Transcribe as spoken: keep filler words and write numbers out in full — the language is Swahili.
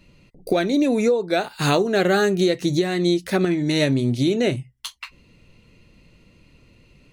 Kwa nini uyoga hauna rangi ya kijani kama mimea mingine?